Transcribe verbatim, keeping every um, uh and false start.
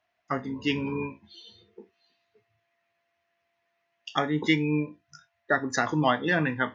เอาจริงๆเอาจริงๆอยากปรึกษาคุณหมออีกเรื่องหนึ่งครับ